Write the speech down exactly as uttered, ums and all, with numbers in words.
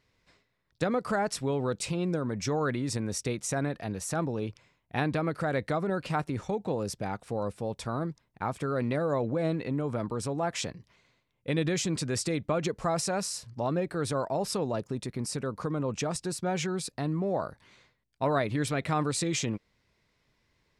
Democrats will retain their majorities in the state Senate and Assembly, and Democratic Governor Kathy Hochul is back for a full term after a narrow win in November's election. In addition to the state budget process, lawmakers are also likely to consider criminal justice measures and more. All right, here's my conversation.